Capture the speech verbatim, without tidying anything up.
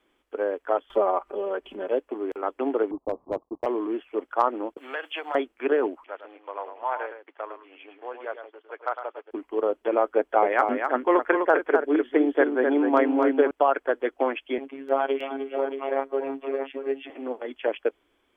spre Casa Tineretului, la Dâmbrăvița, la Spitalul lui Surcanu, merge mai greu. Dar în Nicolau Mare, Spitalul din Jimbolia, spre Casa de Cultură de la Gătaia. Acolo cred că ar trebui să intervenim mai mult pe partea de conștientizare și de ce nu. Aici aștept